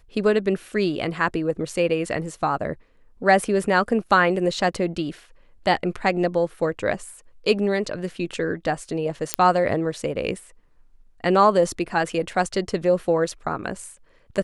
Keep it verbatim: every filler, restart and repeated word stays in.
he would have been free and happy with Mercedes and his father, whereas he was now confined in the Chateau d'If, that impregnable fortress, ignorant of the future destiny of his father and Mercedes. And all this because he had trusted to Villefort's promise, the